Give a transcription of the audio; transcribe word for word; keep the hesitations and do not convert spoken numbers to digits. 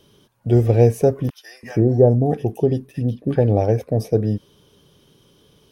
devrait s'appliquer également aux collectivités qui prennent la responsabilité